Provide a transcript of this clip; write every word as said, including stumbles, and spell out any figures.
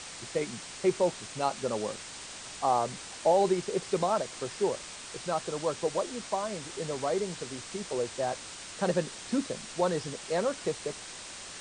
Satan, hey folks, it's not going to work. Um, all of these, it's demonic for sure. It's not going to work. But what you find in the writings of these people is that kind of an, two things. One is an anarchistic